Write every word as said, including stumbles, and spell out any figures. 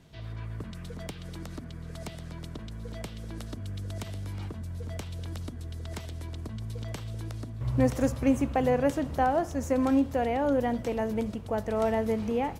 Nuestros principales resultados es el monitoreo durante las veinticuatro horas del día